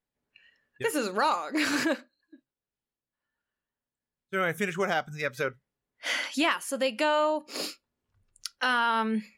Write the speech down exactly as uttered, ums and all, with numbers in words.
Yep. This is wrong. So anyway, finish what happens in the episode. Yeah, so they go... Um,